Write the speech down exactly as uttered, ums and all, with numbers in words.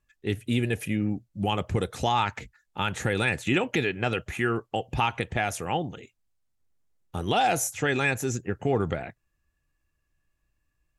if even if you want to put a clock on Trey Lance. You don't get another pure pocket passer only unless Trey Lance isn't your quarterback.